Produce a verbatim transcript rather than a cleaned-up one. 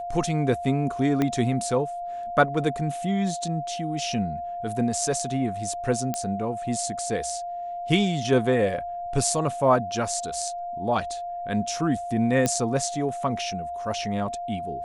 putting the thing clearly to himself, but with a confused intuition of the necessity of his presence and of his success. He, Javert, personified justice, light, and truth in their celestial function of crushing out evil.